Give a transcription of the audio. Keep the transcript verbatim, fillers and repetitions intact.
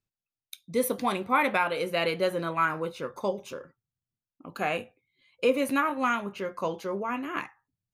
disappointing part about it is that it doesn't align with your culture. Okay. If it's not aligned with your culture, why not?